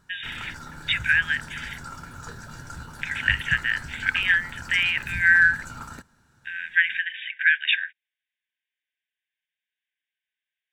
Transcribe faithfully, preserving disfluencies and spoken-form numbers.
two pilots, four flight attendants, and they are uh, ready for this incredibly short.